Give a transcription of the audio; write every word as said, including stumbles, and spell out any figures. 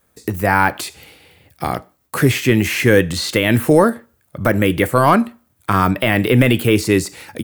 that uh, Christians should stand for, but may differ on. Um, and in many cases,